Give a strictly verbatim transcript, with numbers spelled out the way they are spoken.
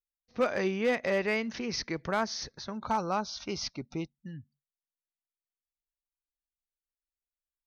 På øyet er det en fiskeplass som kalles Fiskepytten.